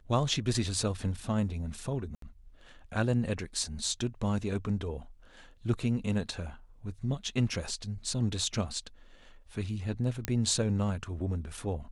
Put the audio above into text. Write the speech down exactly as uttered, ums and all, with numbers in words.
While she busied herself in finding and folding them, Alan Edrickson stood by the open door, looking in at her with much interest and some distrust, for he had never been so nigh to a woman before.